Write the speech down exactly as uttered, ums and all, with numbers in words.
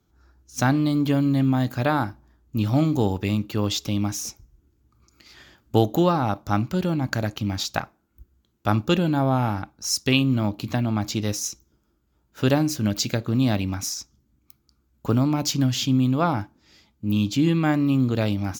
さんねん、よねんまえから日本語を勉強しています。僕はパンプロナから来ました。パンプロナはスペインの北の町です。フランスの近くにあります。この町の市民はにじゅうまんにんぐらいいます。